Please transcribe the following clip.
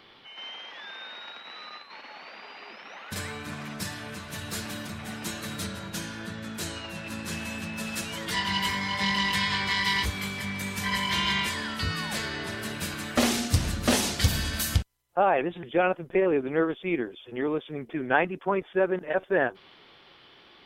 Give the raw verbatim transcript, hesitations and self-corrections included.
Hi, this is Jonathan Paley of the Nervous Eaters, and you're listening to ninety point seven F M.